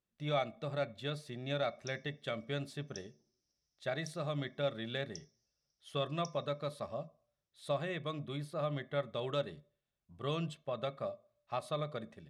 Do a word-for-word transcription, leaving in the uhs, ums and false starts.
ତୀୟ ଆନ୍ତଃରାଜ୍ୟ senior athletic ଚାମ୍ପିଅନସିପ୍‌ରେ ଚାରିଶହ metre ରିଲେରେ ସ୍ୱର୍ଣ୍ଣ ପଦକ ସହ ଶହେ ଏବଂ ଦୁଇଶହ ମିଟର ଦୌଡ଼ରେ ବ୍ରୋଞ୍ଜ ପଦକ ହାସଲ କରିଥିଲେ ।